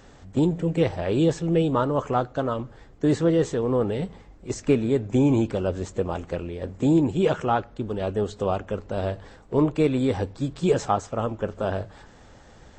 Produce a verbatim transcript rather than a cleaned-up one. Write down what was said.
दीन चूंकि है ही असल में ईमान व अखलाक का नाम, तो इस वजह से उन्होंने इसके लिए दीन ही का लफ्ज इस्तेमाल कर लिया। दीन ही अखलाक की बुनियादें उस्तवार करता है, उनके लिए हकीकी असास फराहम करता है।